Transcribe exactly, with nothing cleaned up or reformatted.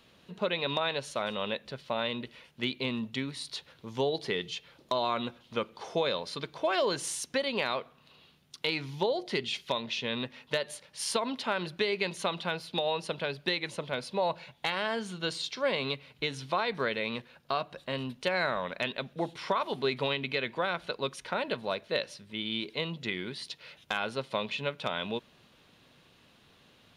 putting a minus sign on it to find the induced voltage on the coil. So the coil is spitting out a voltage function that's sometimes big and sometimes small and sometimes big and sometimes small as the string is vibrating up and down. And we're probably going to get a graph that looks kind of like this, V induced as a function of time. We'll